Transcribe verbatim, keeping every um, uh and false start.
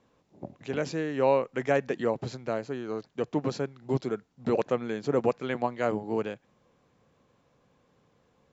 okay let's say your the guy that your person die so your your two person go to the bottom lane so the bottom lane one guy will go there